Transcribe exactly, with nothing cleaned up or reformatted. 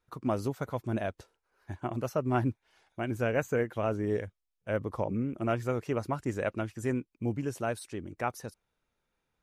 guck mal, so verkauft man eine App. Ja, und das hat mein, mein Interesse quasi äh, bekommen. Und dann habe ich gesagt, okay, was macht diese App? Und dann habe ich gesehen, mobiles Livestreaming. Gab es ja